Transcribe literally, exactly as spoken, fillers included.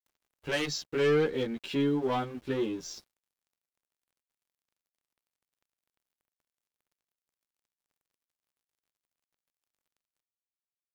Place blue in queue one, please.